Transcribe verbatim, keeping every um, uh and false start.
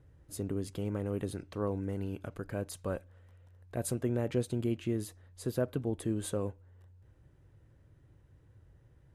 into his game. I know he doesn't throw many uppercuts, but that's something that Justin Gaethje is susceptible to, so